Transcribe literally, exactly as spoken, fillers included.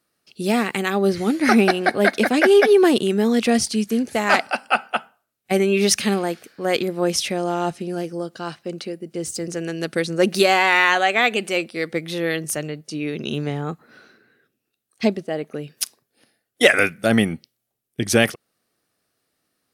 Yeah, and I was wondering, like, if I gave you my email address, do you think that... And then you just kind of like let your voice trail off and you like look off into the distance and then the person's like, yeah, like I could take your picture and send it to you in email. Hypothetically. Yeah, I mean, exactly.